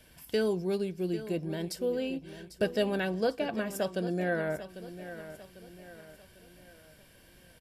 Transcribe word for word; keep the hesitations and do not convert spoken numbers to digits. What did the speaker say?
feel really, really feel good really, mentally. Really good mentally. But then when I look but at myself in the mirror,